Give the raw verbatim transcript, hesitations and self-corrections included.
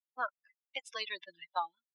Look, it's later than I thought.